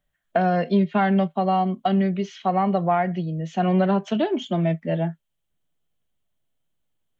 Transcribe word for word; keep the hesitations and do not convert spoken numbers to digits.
Ee, Inferno falan, Anubis falan da vardı yine. Sen onları hatırlıyor musun o mapleri?